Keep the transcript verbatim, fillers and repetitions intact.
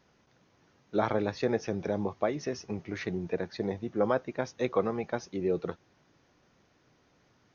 Las relaciones entre ambos países incluyen interacciones diplomáticas, económicas y de otros tipos.